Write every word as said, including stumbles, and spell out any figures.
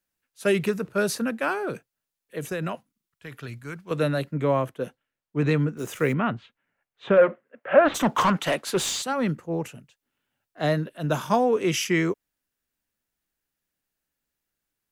So you give the person a go. If they're not particularly good, well, then they can go after within the three months. So personal contacts are so important. And, and the whole issue